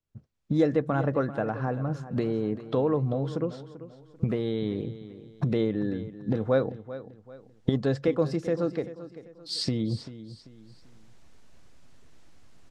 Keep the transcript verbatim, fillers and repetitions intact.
Y él te pone a recolectar las almas de todos los monstruos de, del, del juego. Y entonces, ¿qué consiste eso? Que sí.